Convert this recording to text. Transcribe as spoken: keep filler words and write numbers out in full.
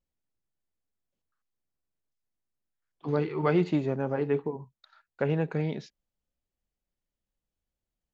तो वही वही चीज है ना भाई, देखो कहीं ना कहीं।